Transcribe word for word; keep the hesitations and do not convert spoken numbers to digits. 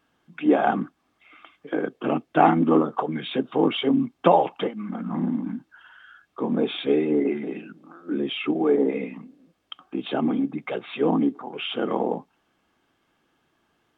via eh, trattandola come se fosse un totem, no? Come se le sue, diciamo, indicazioni fossero